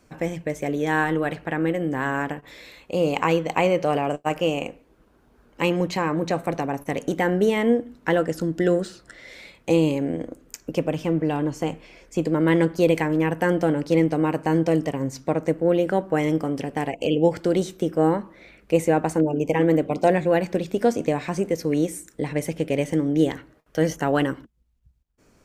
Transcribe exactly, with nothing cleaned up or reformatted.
cafés de especialidad, lugares para merendar, eh, hay, hay de todo, la verdad que hay mucha, mucha oferta para hacer. Y también algo que es un plus, eh, que por ejemplo, no sé, si tu mamá no quiere caminar tanto, no quieren tomar tanto el transporte público, pueden contratar el bus turístico que se va pasando literalmente por todos los lugares turísticos y te bajás y te subís las veces que querés en un día. Entonces está bueno.